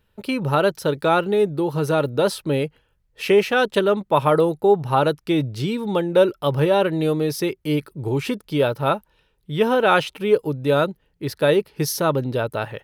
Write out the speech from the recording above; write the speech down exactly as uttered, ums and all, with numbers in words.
हालाँकि भारत सरकार ने दो हजार दस में शेषाचलम पहाड़ों को भारत के जीवमंडल अभयारण्यों में से एक घोषित किया था, यह राष्ट्रीय उद्यान इसका एक हिस्सा बन जाता है।